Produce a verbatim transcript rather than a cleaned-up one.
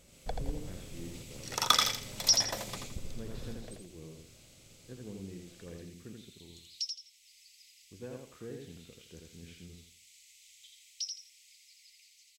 Make sense of the world. Everyone needs guiding principles. Without creating such definitions,